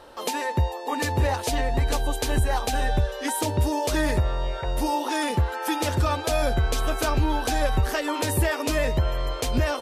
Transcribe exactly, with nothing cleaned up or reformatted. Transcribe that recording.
On est perché, les gars faut se préserver. Ils sont pourris, pourris, finir comme eux. Je préfère mourir, crayonné cerné. Merde.